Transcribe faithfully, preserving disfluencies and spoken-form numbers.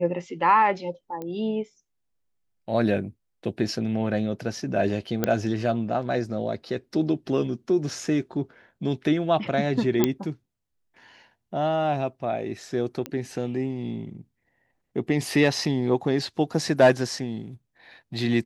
em outra cidade, em outro país? Olha, tô pensando em morar em outra cidade. Aqui em Brasília já não dá mais, não. Aqui é tudo plano, tudo seco, não tem uma praia direito. Ah, rapaz, eu tô pensando em. Eu pensei assim, eu conheço poucas cidades assim de